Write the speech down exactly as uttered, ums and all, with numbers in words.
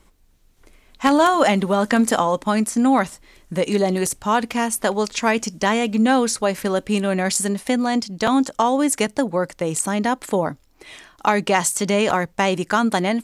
Hello and welcome to All Points North, the Yle News podcast that will try to diagnose why Filipino nurses in Finland don't always get the work they signed up for. Our guests today are Päivi Kantanen